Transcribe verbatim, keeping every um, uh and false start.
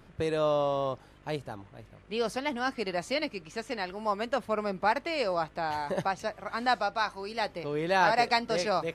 pero ahí estamos, ahí estamos. Digo, ¿son las nuevas generaciones que quizás en algún momento formen parte o hasta paya, anda papá, jubilate, jubilate. Ahora canto de, yo? De,